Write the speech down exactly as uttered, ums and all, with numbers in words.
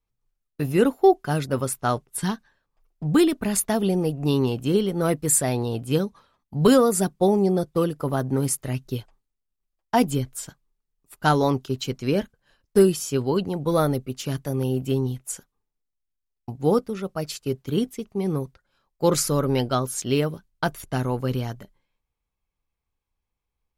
Вверху каждого столбца были проставлены дни недели, но описание дел было заполнено только в одной строке. «Одеться». В колонке «Четверг», то есть сегодня, была напечатана единица. Вот уже почти тридцать минут курсор мигал слева от второго ряда.